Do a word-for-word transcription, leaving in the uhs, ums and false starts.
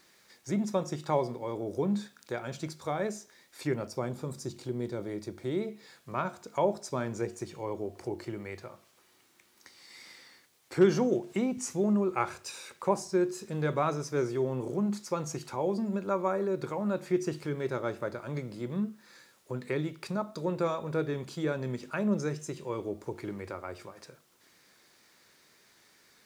siebenundzwanzigtausend Euro rund der Einstiegspreis, vierhundertzweiundfünfzig Kilometer W L T P, macht auch zweiundsechzig Euro pro Kilometer. Peugeot E zweihundertacht kostet in der Basisversion rund zwanzigtausend mittlerweile, dreihundertvierzig Kilometer Reichweite angegeben und er liegt knapp drunter unter dem Kia, nämlich einundsechzig Euro pro Kilometer Reichweite.